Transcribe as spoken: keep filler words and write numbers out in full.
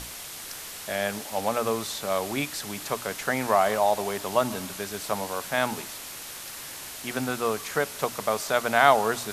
And on one of those uh, weeks, we took a train ride all the way to London to visit some of our families. Even though the trip took about seven hours,